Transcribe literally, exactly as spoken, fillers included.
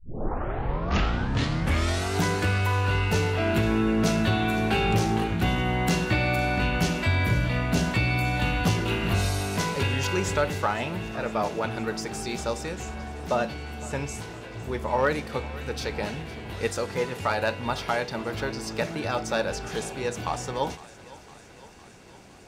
Start frying at about one hundred sixty Celsius, but since we've already cooked the chicken, it's okay to fry it at much higher temperature just to get the outside as crispy as possible.